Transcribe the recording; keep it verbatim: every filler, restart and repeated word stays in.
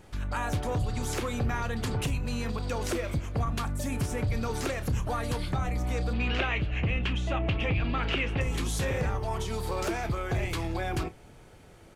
Eyes closed when you scream out and you keep me in with those hips. While my teeth sink in those lips. While your body's giving me life and you suffocating my kiss. Then you said I want you forever.